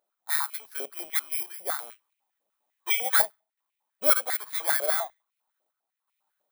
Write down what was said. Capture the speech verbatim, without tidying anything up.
อ่านหนังสือพิมพ์วันนี้หรือยังรู้ไหมเรื่องน้ำตาเป็นข่าวใหญ่ไปแล้ว